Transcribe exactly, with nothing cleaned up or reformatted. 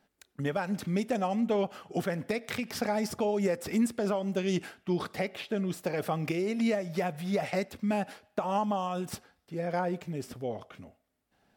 Wir wollen miteinander auf Entdeckungsreise gehen, jetzt insbesondere durch Texte aus der Evangelien. Ja, wie hat man damals die Ereignisse wahrgenommen?